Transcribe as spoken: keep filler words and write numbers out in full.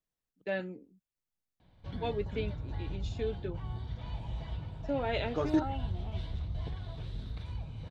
than what we think it, it should do. So I, I feel